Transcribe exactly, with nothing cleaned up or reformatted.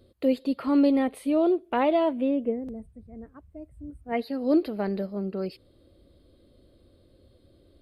Durch die Kombination beider Wege lässt sich eine abwechslungsreiche Rundwanderung durchführen.